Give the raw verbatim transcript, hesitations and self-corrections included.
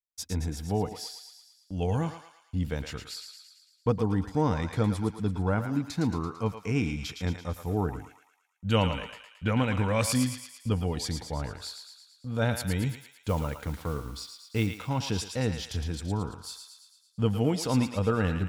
in his voice. "Laura?" he ventures. But the reply comes with the gravelly timbre of age and authority. "Dominic. Dominic Rossi?" the voice inquires. "That's me," Dominic confirms, a cautious edge to his words. The voice on the other end